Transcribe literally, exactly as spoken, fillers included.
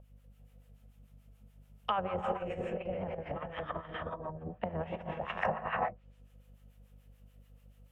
Obviously, they have a mom. I know she's back.